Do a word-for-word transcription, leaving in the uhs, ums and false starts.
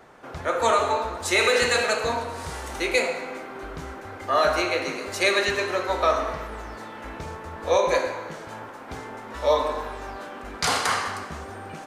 रखो रखो, छह बजे तक रखो, ठीक है? हाँ ठीक है ठीक है, छह बजे तक रखो काम में। Okay okay.